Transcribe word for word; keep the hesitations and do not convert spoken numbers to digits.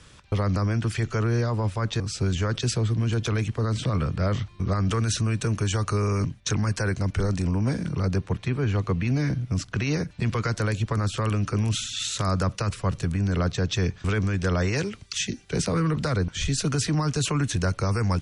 Randamentul fiecăruia va face să joace sau să nu joace la echipa națională, dar la Andone să nu uităm că joacă cel mai tare campionat din lume, la Deportive, joacă bine, înscrie. Din păcate la echipa națională încă nu s-a adaptat foarte bine la ceea ce vrem noi de la el și trebuie să avem răbdare și să găsim alte soluții, dacă avem alte